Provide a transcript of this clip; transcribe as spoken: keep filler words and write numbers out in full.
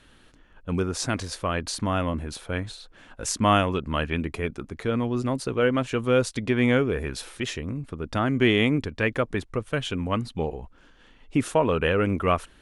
And with a satisfied smile on his face, a smile that might indicate that the Colonel was not so very much averse to giving over his fishing for the time being to take up his profession once more, he followed Aaron Gruff